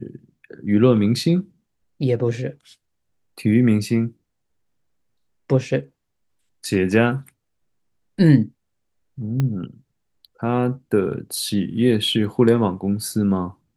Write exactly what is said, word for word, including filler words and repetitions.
娱乐明星、也不是，体育明星、不是，企业家。嗯，嗯，他的企业是互联网公司吗？